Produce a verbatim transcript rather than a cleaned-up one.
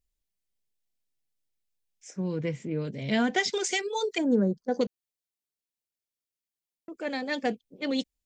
そうですよね。私も専門店には行ったこあるかな、なんか、でもい